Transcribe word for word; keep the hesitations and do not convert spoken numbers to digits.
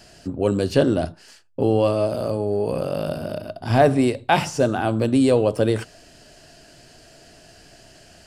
والمجلة، وهذه أحسن عملية وطريقة.